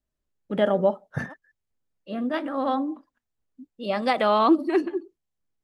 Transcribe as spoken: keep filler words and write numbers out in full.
Udah roboh? Ya enggak dong. Ya enggak dong.